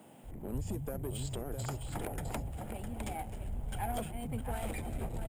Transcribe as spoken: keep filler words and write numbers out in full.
Let me see if that bitch starts. Okay, you do that. I don't have anything planned.